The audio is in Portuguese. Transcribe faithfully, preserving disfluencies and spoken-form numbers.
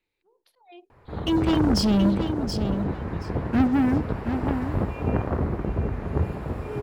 Entendi, entendi. Uhum, uhum.